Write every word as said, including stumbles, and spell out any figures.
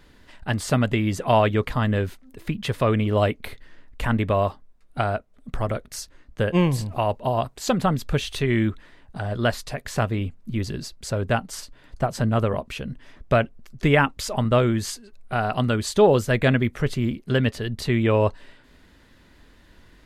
And some of these are your kind of feature phony like candy bar uh, products that mm. are, are sometimes pushed to uh, less tech savvy users. So that's that's another option. But the apps on those uh, on those stores, they're going to be pretty limited to your